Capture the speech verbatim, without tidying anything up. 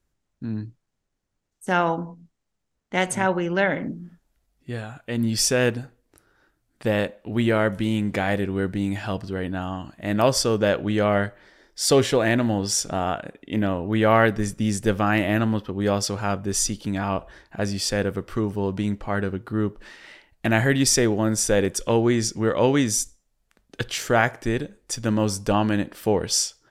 Mm. So that's how we learn. Yeah. And you said that we are being guided, we're being helped right now. And also that we are social animals. Uh, you know, we are this, these divine animals, but we also have this seeking out, as you said, of approval, being part of a group. And I heard you say once that it's always, we're always attracted to the most dominant force.